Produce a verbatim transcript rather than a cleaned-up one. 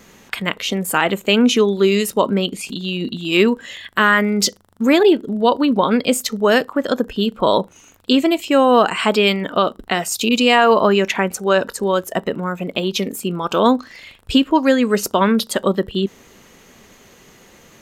connection side of things. You'll lose what makes you you. And really what we want is to work with other people. Even if you're heading up a studio or you're trying to work towards a bit more of an agency model, people really respond to other people.